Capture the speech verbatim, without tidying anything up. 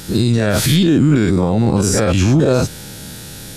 ja viel übel genommen. Also es gab Judas,